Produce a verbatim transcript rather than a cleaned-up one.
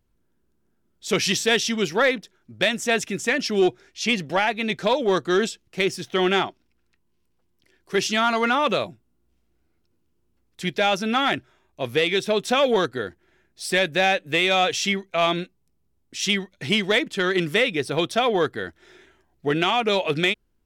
So she says she was raped. Ben says consensual. She's bragging to coworkers. Case is thrown out. Cristiano Ronaldo, two thousand nine, a Vegas hotel worker said that they uh she um she he raped her in Vegas, a hotel worker. Ronaldo made